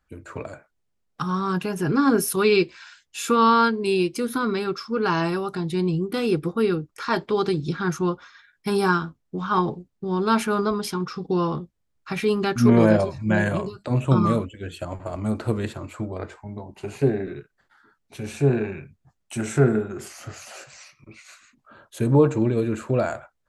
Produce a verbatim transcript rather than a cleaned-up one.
有出来。啊，这样子，那所以说你就算没有出来，我感觉你应该也不会有太多的遗憾，说，哎呀，我好，我那时候那么想出国，还是应该出国的。其没有实你应该，没有，当初没有啊，这个想法，没有特别想出国的冲动，只是只是只是随随波逐流就出来了。